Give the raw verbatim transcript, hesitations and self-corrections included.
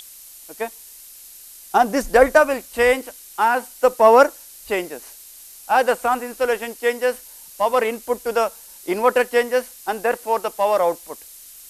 Okay, and this delta will change as the power changes. As the sun's insolation changes, power input to the inverter changes, and therefore the power output.